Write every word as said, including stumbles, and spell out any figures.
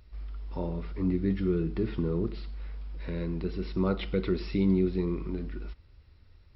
of individual diff nodes, and this is much better seen using the